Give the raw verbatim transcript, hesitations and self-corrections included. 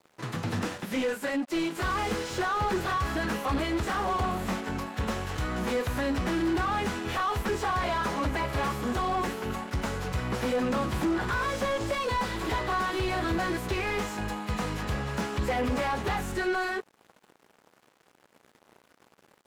Wir sind die drei schlauen Hasen vom Hinterhof. Wir finden neu, kaufen teuer und wegwerfen doof. Wir nutzen alte Dinge, reparieren, wenn es geht. Denn der beste Müll